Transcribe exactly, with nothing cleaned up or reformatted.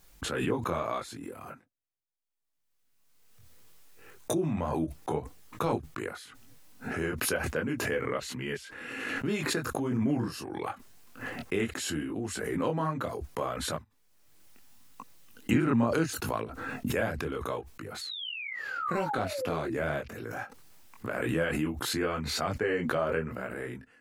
joka asiaan. Kummaukko, kauppias. Höpsähtänyt herrasmies, viikset kuin mursulla. Eksyy usein omaan kauppaansa. Irma Östval, jäätelökauppias. Rakastaa jäätelöä. Värjää hiuksiaan sateenkaaren värein.